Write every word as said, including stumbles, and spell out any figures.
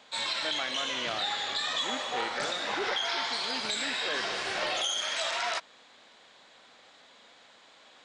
spend my money on newspaper. Who the fuck is reading the newspaper?